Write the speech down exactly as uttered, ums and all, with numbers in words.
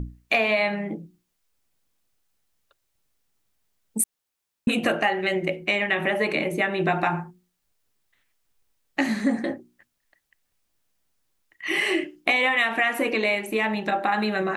Em, y totalmente, era una frase que decía mi papá. Era una frase que le decía a mi papá a mi mamá